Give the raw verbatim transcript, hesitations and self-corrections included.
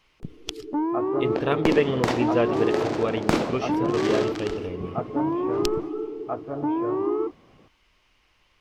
Entrambi vengono utilizzati per effettuare gli incroci ferroviari fra i treni.